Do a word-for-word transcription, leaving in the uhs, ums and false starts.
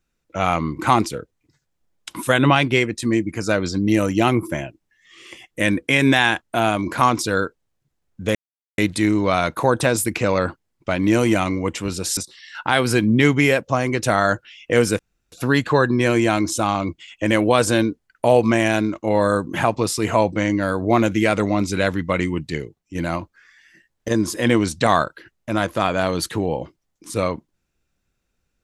um, concert. A friend of mine gave it to me because I was a Neil Young fan. And in that um, concert, they, they do uh, Cortez the Killer by Neil Young, which was a, I was a newbie at playing guitar. It was a three chord Neil Young song, and it wasn't Old Man or Helplessly Hoping or one of the other ones that everybody would do, you know, and, and it was dark. And I thought that was cool. So